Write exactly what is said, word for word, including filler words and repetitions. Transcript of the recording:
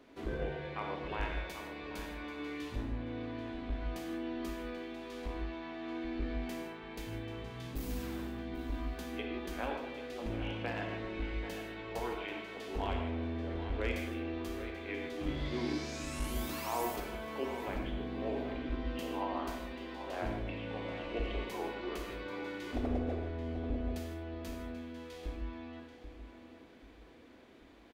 Our planet. It will help us understand the origin of life more greatly if we do how the complex technologies are that is on the quantum code working.